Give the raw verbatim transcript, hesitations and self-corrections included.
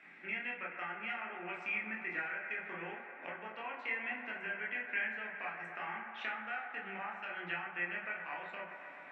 ने बरतानिया और ओवरसीज में तिजारत के फ़रोग़ और बतौर chairman conservative friends of Pakistan शानदार खिदमात सर अंजाम देने पर हाउस ऑफ